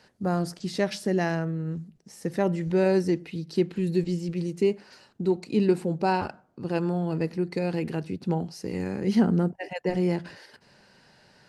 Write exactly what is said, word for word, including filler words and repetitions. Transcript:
ben, ce qu'ils cherchent, c'est la, c'est faire du buzz et puis qu'il y ait plus de visibilité. Donc, ils ne le font pas vraiment avec le cœur et gratuitement. C'est, euh, il y a un intérêt derrière.